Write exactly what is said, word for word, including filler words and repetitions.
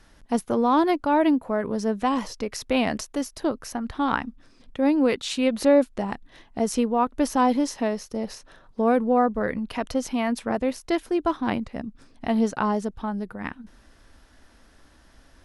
As the lawn at Gardencourt was a vast expanse, this took some time, during which she observed that, as he walked beside his hostess, Lord Warburton kept his hands rather stiffly behind him, and his eyes upon the ground.